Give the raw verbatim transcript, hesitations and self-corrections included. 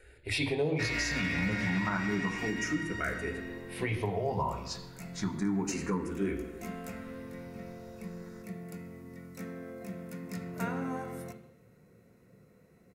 If she can only succeed in making a man know the whole truth about it, free from all lies, she'll do what she's going to do.